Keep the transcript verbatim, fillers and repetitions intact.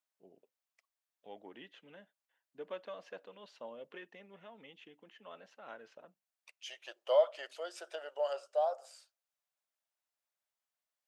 o o algoritmo, né, deu pra ter uma certa noção. Eu pretendo realmente continuar nessa área, sabe. TikTok, foi? Você teve bons resultados?